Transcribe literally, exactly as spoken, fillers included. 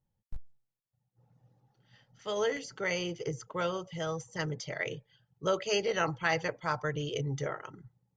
Fuller's grave is Grove Hill Cemetery, located on private property in Durham.